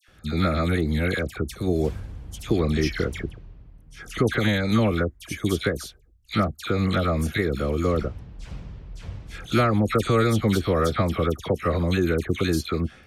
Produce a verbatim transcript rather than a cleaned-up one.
när han ringer ett ett två stående i köket. Klockan är ett tjugosex, natten mellan fredag och lördag. Larmoperatören som besvarar samtalet kopplar honom vidare till polisen